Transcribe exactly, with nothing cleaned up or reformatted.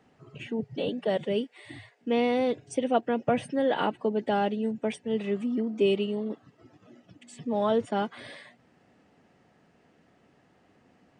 Shoot नहीं कर रही, मैं सिर्फ अपना पर्सनल आपको बता रही हूँ, पर्सनल रिव्यू दे रही हूँ स्मॉल सा।